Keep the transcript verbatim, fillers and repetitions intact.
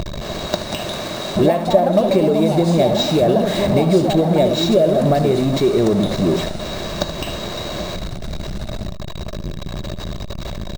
Laktar nokelo yedhe mia achiel ne jotuo mia achiel mane rite e od thieth.